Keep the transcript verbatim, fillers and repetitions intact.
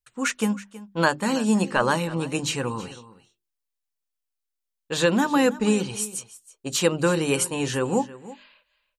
Пушкин Наталье Николаевне Гончаровой. Жена моя прелесть, и чем долее я с ней живу,